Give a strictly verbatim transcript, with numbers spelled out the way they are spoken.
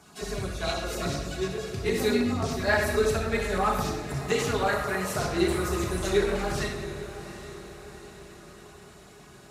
Esse se você está no making off, deixa o like para a gente saber que vocês curtiram.